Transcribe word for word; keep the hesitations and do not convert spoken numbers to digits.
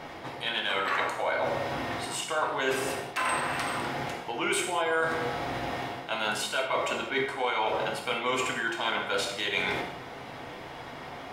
in and out of the coil. So start with the loose wire, and then step up to the big coil and spend most of your time investigating